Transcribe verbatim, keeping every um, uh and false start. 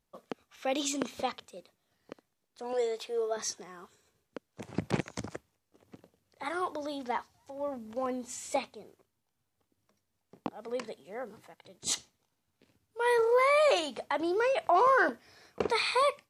Freddy's infected. It's only the two of us now. I don't believe that for one second. I believe that you're infected. My leg! I mean, my arm! What the heck?